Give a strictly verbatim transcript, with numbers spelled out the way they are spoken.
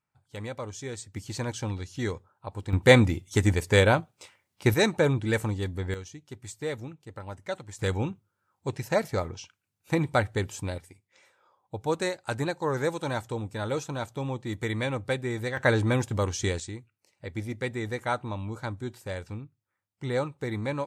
για μια παρουσίαση π.χ. σε ένα ξενοδοχείο από την Πέμπτη για τη Δευτέρα και δεν παίρνουν τηλέφωνο για επιβεβαίωση και πιστεύουν, και πραγματικά το πιστεύουν, ότι θα έρθει ο άλλος. Δεν υπάρχει περίπτωση να έρθει. Οπότε, αντί να κοροϊδεύω τον εαυτό μου και να λέω στον εαυτό μου ότι περιμένω πέντε ή δέκα καλεσμένους στην παρουσίαση, επειδή πέντε ή δέκα άτομα μου είχαν πει ότι θα έρθουν, πλέον περιμένω